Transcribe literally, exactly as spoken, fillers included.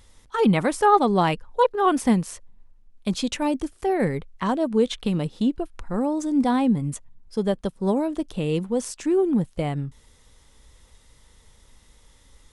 I never saw the like. What nonsense!" And she tried the third, out of which came a heap of pearls and diamonds, so that the floor of the cave was strewn with them.